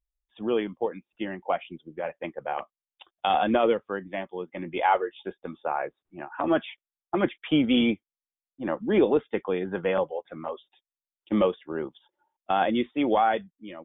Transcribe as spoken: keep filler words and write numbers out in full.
some really important steering questions we've got to think about. Uh, another, for example, is going to be average system size. You know, how much how much P V, you know, realistically is available to most to most roofs. Uh, and you see wide, you know,